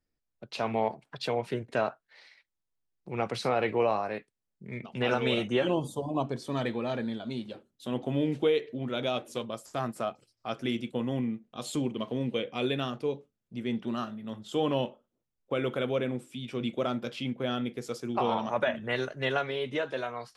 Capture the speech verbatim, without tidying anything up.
Facciamo, facciamo finta una persona regolare, m- No, nella allora, io media. non sono una persona regolare nella media, sono comunque un ragazzo abbastanza atletico, non assurdo, ma comunque allenato di ventuno anni, non sono quello che lavora in ufficio di quarantacinque anni che sta seduto dalla No, vabbè, mattina. nel- nella media della nostra